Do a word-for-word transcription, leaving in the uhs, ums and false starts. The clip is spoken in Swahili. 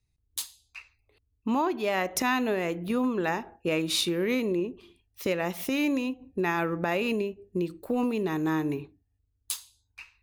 Moja ya tano ya jumla ya ishirini, thelathini na arobaini ni kumi na nane.